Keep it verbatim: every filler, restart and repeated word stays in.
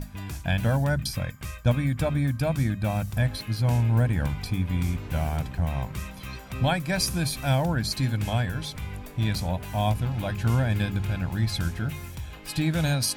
and our website, w w w dot x zone radio t v dot com. My guest this hour is Stephen Myers. He is an author, lecturer, and independent researcher. Stephen has